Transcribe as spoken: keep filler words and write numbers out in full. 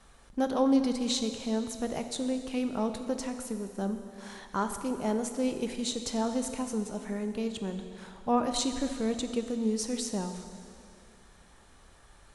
Not only did he shake hands, but actually came out to the taxi with them, asking earnestly if he should tell his cousins of her engagement, or if she preferred to give the news herself.